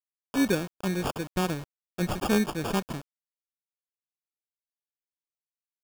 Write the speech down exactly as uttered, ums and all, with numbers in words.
Buddha understood better, and to turn to the subject.